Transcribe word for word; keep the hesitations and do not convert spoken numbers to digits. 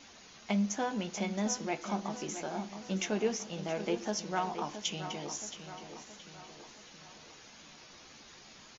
Enter Maintenance Record Officer, introduced in the latest round of changes.